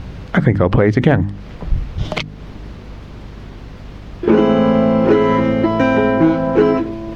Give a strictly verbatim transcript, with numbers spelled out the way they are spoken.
I think I'll play it again.